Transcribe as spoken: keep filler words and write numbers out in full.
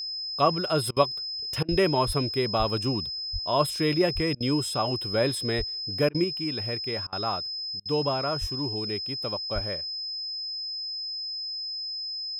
قبل از وقت ٹھنڈے موسم کے باوجود آسٹریلیا کے نیو ساؤتھ ویلس میں گرمی کی لہر کے حالات دوبارہ شروع ہونے کی توقع ہے۔